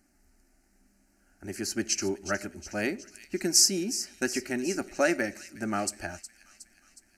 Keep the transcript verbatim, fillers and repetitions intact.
And if you switch to Record and Play, you can see that you can either play back the mouse path